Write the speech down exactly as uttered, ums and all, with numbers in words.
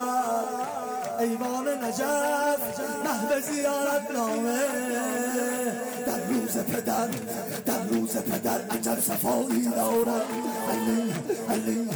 ایوان نجف محو زیارت نامه در روز پدر در روز پدر عجب صفایی دارد علی علی